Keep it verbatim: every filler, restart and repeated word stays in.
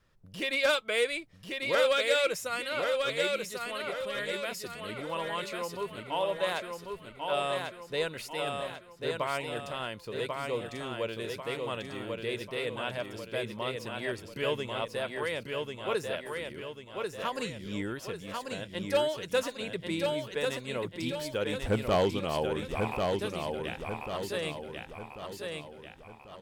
Giddy up, baby. Giddy Where up, do I baby. go to sign up? Where do I go to sign up? Maybe you just want to you want to launch your own movement. All of that. All of that. They understand that. They're buying their time so they can go do what it is they want to do day to day and not have to spend months and years building out that brand. What is that brand? What is that? How many years have you spent? And don't, it doesn't need to be you've been in, you know, deep study. ten thousand hours, ten thousand hours, ten thousand hours. I'm saying, I'm saying,